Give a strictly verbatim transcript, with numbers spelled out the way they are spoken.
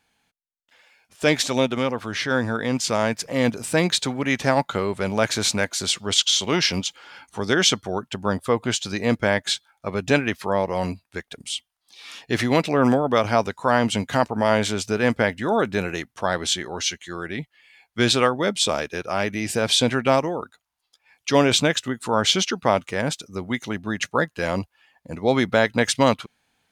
Thanks to Linda Miller for sharing her insights, and thanks to Woody Talcove and LexisNexis Risk Solutions for their support to bring focus to the impacts of identity fraud on victims. If you want to learn more about how the crimes and compromises that impact your identity, privacy, or security, visit our website at I D theft center dot org. Join us next week for our sister podcast, The Weekly Breach Breakdown, and we'll be back next month